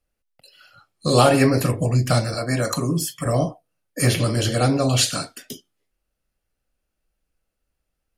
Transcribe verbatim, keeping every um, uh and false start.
L'àrea metropolitana de Veracruz, però, és la més gran de l'estat.